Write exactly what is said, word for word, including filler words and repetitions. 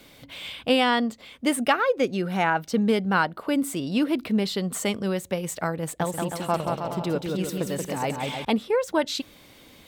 And this guide that you have to Mid-Mod Quincy, you had commissioned Saint Louis-based artist Elsie Tuttle to do a piece for this guide. And here's what she